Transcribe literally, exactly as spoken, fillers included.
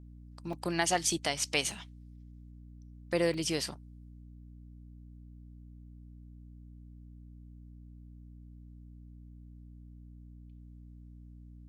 como con una salsita espesa, pero delicioso.